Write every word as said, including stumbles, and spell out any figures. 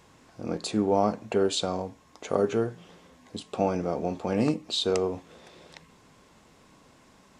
And my two watt Duracell charger is pulling about one point eight, so